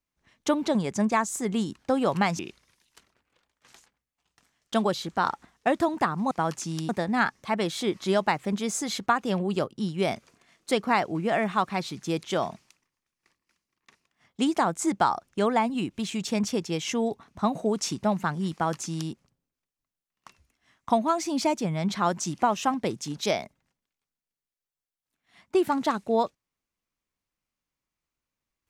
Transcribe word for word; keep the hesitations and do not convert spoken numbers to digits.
中正也增加四例，都有慢性。中国时报，儿童打莫包机，莫德纳台北市只有百分之四十八点五有意愿，最快五月二号开始接种。离岛自保，游兰屿必须签切结书，澎湖启动防疫包机。恐慌性筛检人潮挤爆双北急诊。地方炸锅。